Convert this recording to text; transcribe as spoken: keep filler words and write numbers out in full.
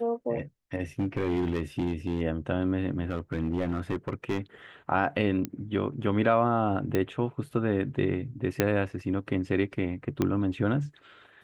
loco. Eh, Es increíble, sí, sí, a mí también me, me sorprendía, no sé por qué. Ah, en, yo, yo miraba, de hecho, justo de, de, de ese asesino que en serie que, que tú lo mencionas,